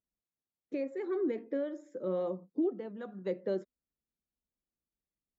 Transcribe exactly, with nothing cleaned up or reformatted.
कैसे हम vectors who developed vectors